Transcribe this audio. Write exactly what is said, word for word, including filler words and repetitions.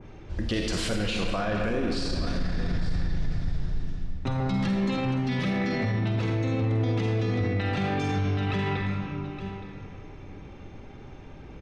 Get to finish with A Bs.